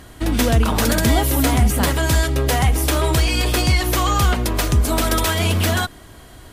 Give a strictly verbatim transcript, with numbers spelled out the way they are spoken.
dua ribu dua puluh empat.